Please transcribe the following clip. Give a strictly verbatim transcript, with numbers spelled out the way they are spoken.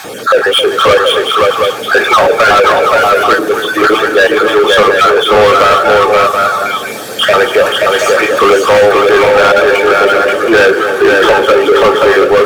Second collection, it's called bad on bad frequency. It's also more about more about trying to get trying to get people involved in that. Yeah, yeah, concept of concept of